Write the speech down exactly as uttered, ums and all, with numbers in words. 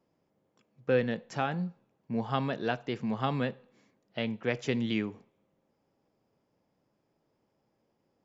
Bernard Tan Mohamed Latiff Mohamed and Gretchen Liu